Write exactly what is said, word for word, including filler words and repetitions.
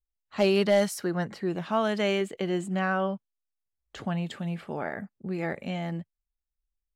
hiatus. We went through the holidays. It is now twenty twenty-four. We are in